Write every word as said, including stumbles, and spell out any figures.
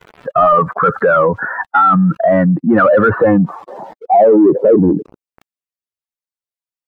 of crypto. Um, and, you know, ever since all the excitement